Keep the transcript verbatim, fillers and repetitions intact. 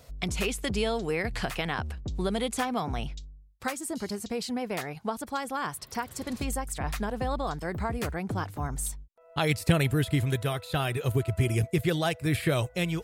and taste the deal we're cooking up. Limited time only. Prices and participation may vary while supplies last. Tax, tip, and fees extra. Not available on third-party ordering platforms. Hi, it's Tony Bruschi from the dark side of Wikipedia. If you like this show and you